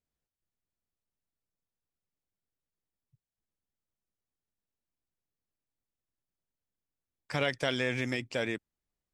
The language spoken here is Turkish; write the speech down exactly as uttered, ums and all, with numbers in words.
Karakterleri remake'ler yap.